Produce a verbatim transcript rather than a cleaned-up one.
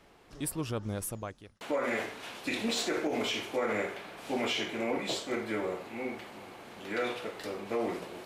и служебные собаки. В плане технической помощи, в плане помощи кинологического отдела, ну, я как-то доволен.